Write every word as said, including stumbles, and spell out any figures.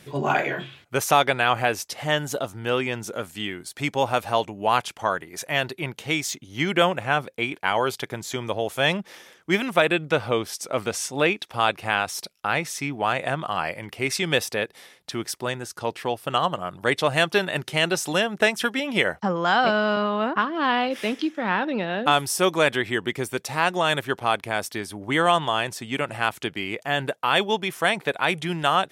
A liar. The saga now has tens of millions of views. People have held watch parties. And in case you don't have eight hours to consume the whole thing, we've invited the hosts of the Slate podcast, I C Y M I, in case you missed it, to explain this cultural phenomenon. Rachel Hampton and Candace Lim, thanks for being here. Hello. Hi. Thank you for having us. I'm so glad you're here because the tagline of your podcast is, "We're online so you don't have to be." And I will be frank that I do not